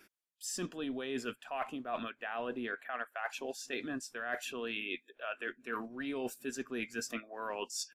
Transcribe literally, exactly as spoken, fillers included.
simply ways of talking about modality or counterfactual statements. They're actually uh, they're they're real physically existing worlds